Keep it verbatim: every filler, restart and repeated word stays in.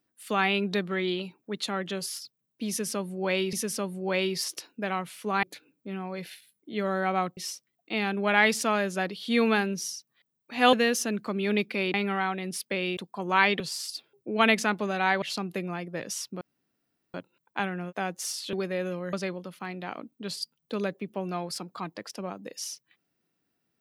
flying debris, which are just pieces of waste, pieces of waste that are flying, you know, if you're about this. And what I saw is that humans held this and communicate around in space to collide. Just one example that I watched something like this, but, but I don't know if that's with it or was able to find out, just to let people know some context about this.